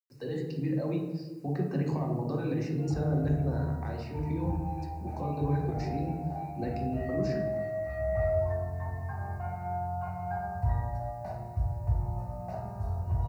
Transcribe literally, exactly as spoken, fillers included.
تاريخ كبير قوي. ممكن تاريخه على مدار العشرين سنة اللي احنا عايشين فيهم والقرن الواحد وعشرين، لكن ملوش